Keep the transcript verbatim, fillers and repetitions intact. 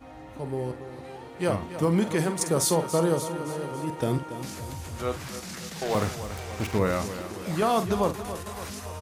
Och, ja, det var mycket hemska saker jag såg när jag var liten. Rött hår, förstår jag. Ja, det var